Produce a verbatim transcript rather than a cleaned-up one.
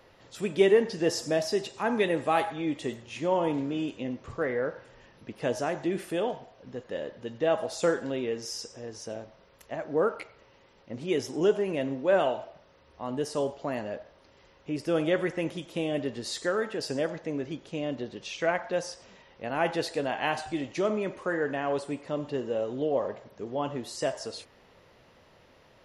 As we get into this message, I'm going to invite you to join me in prayer, because I do feel that the, the devil certainly is, is uh, at work, and he is living and well on this old planet. He's doing everything he can to discourage us and everything that he can to distract us. And I'm just going to ask you to join me in prayer now as we come to the Lord, the one who sets us free.